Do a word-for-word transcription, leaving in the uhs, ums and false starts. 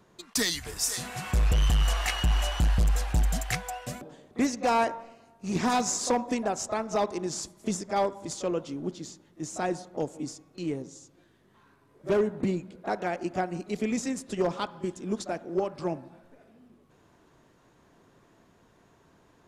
Davis. This guy, he has something that stands out in his physical physiology, which is the size of his ears. Very big. That guy, he can, if he listens to your heartbeat, it looks like war drum.